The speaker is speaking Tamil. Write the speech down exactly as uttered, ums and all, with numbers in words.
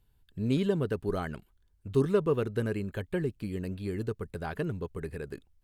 நீலமத புராணம் துர்லபவர்தனரின் கட்டளைக்கு இணங்கி எழுதப்பட்டதாக நம்பப்படுகிறது.